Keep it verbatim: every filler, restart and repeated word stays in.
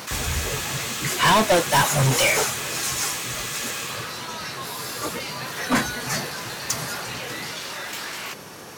How about that one there?